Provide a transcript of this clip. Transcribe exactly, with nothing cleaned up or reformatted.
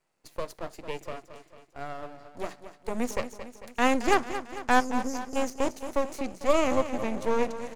first-party data. Um, yeah, don't miss it. And yeah, um, this is it for today. I hope you've enjoyed